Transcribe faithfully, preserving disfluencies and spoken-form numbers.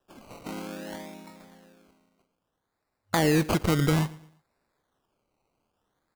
А эти тогда?